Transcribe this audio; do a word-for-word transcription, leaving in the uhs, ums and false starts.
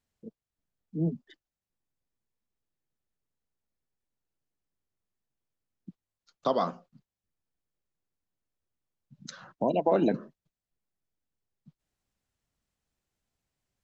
مم. طبعا. وانا بقول لك